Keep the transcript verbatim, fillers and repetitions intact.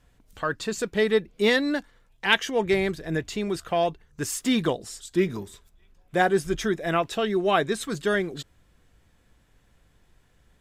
participated in actual games, and the team was called the Steagles. Steagles. That is the truth, and I'll tell you why. This was during...